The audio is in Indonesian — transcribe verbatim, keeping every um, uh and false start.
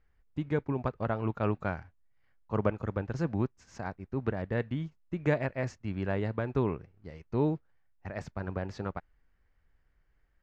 tiga puluh empat orang luka-luka. Korban-korban tersebut saat itu berada di tiga R S di wilayah Bantul, yaitu R S Panembahan Senopati,